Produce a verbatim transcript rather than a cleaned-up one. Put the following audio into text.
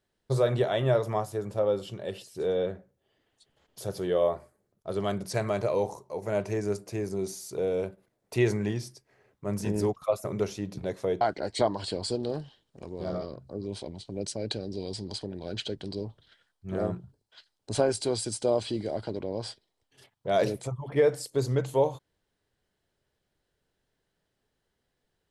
Ich muss sagen, die Einjahresmaster hier sind teilweise schon echt, äh, ist halt so, ja. Also mein Dozent meinte auch, auch wenn er Thesis, Thesis, äh, Thesen liest, man sieht Mhm. so krass einen Unterschied in der Qualität. Ja, klar, macht ja auch Sinn, ne? Ja, Aber also vor allem was von der Zeit her und sowas und was man dann reinsteckt und so. Ja. ja. Das heißt, du hast jetzt da viel geackert oder was? Ja, ich Jetzt. versuche jetzt bis Mittwoch